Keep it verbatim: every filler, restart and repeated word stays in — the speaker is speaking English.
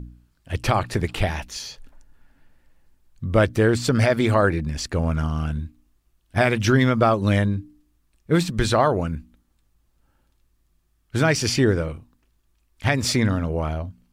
I talk to the cats. But there's some heavy-heartedness going on. I had a dream about Lynn. It was a bizarre one. It was nice to see her, though. Hadn't seen her in a while.